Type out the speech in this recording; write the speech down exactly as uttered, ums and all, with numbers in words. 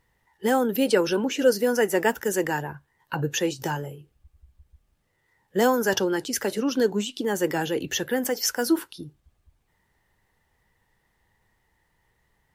Leon wiedział, że musi rozwiązać zagadkę zegara, aby przejść dalej. Leon zaczął naciskać różne guziki na zegarze i przekręcać wskazówki.